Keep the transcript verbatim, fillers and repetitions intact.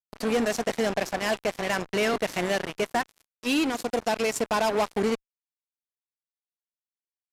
construyendo ese tejido empresarial que genera empleo, que genera riqueza, y nosotros darle ese paraguas jurídico